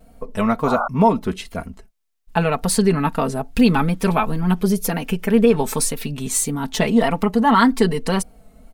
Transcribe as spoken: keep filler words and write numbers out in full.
È una cosa molto eccitante. Allora, posso dire una cosa? Prima mi trovavo in una posizione che credevo fosse fighissima, cioè io ero proprio davanti e ho detto